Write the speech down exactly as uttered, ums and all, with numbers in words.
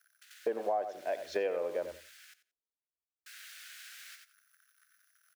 in white and X zero again.